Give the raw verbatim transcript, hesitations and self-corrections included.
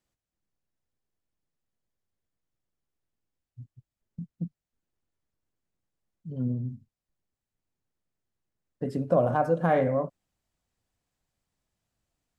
Ừ. Thì chứng tỏ là hát rất hay đúng không?